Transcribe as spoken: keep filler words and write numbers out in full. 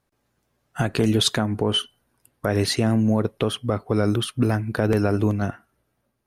Aquellos campos parecían muertos bajo la luz blanca de la luna.